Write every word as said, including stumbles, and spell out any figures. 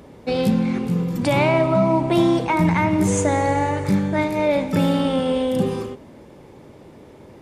There will be an answer.